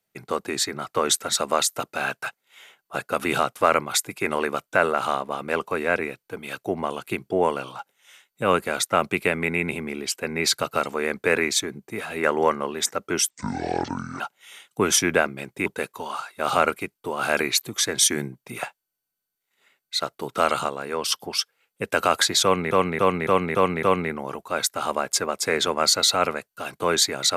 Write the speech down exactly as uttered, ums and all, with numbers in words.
totisina toistansa vastapäätä, vaikka vihat varmastikin olivat tällä haavaa melko järjettömiä kummallakin puolella, ja oikeastaan pikemmin inhimillisten niskakarvojen perisyntiä ja luonnollista pystyä kuin sydämen tekoa ja harkittua häristyksen syntiä. Sattuu tarhalla joskus, että kaksi sonni tonni tonni tonni tonni tonninuorukaista havaitsevat seisovansa sarvekkain toisiansa